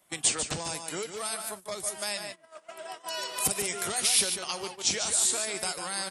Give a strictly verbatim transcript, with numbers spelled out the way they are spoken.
To reply, good round from both men. For the aggression, I would just say that round